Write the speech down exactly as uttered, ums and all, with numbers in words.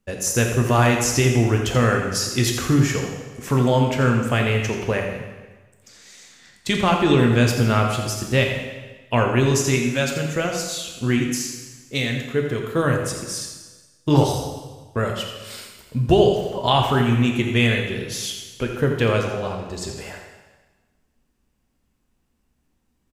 that provide stable returns is crucial for long-term financial planning. Two popular investment options today are real estate investment trusts, REITs, and cryptocurrencies. Ugh, gross. Both offer unique advantages, but crypto has a lot of disadvantages.